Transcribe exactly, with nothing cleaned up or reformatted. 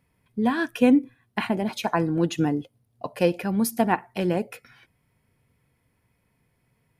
لكن احنا بدنا نحكي عن المجمل. اوكي كمستمع إلك